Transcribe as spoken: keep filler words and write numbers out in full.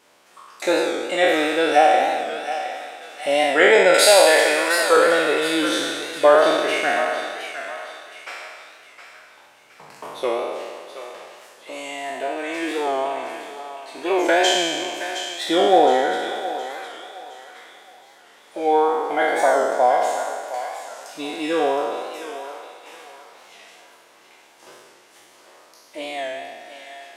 Because ineptitude does happen. And Raven themselves actually recommend that you use barkeeper shrimp. So, and I'm going to use uh, some good old-fashioned steel wool here, or a microfiber cloth, either or. And